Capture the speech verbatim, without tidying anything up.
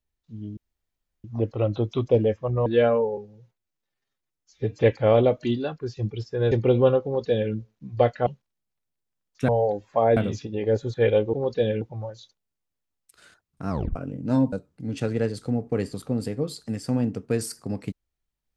y de pronto tu teléfono ya o se te acaba la pila, pues siempre es tener- siempre es bueno como tener un backup o falle, Claro. si llega a suceder algo como tenerlo como eso. Ah, vale. No, muchas gracias como por estos consejos. En este momento, pues como que